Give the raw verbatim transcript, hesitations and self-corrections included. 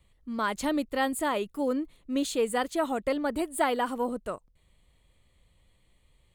माझ्या मित्रांचं ऐकून मी शेजारच्या हॉटेलमध्येच जायला हवं होतं.